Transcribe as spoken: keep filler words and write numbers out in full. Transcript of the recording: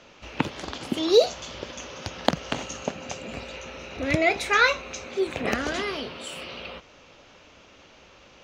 See? Wanna try? He's nice.